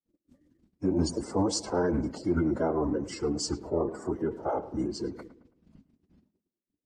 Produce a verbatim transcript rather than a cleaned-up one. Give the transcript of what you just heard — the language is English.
It was the first time the Cuban government showed support for hip-hop music.